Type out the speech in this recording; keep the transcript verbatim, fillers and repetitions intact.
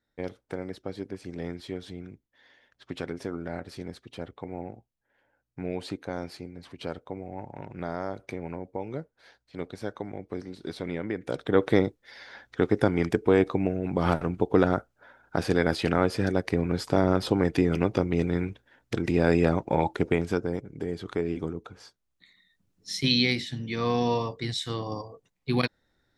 Tener, tener espacios de silencio sin escuchar el celular, sin escuchar como música, sin escuchar como nada que uno ponga, sino que sea como pues el el sonido ambiental. Creo que, creo que también te puede como bajar un poco la aceleración a veces a la que uno está sometido, ¿no? También en el día a día. ¿O qué piensas de, de eso que digo, Lucas? Sí, Jason, yo pienso igual.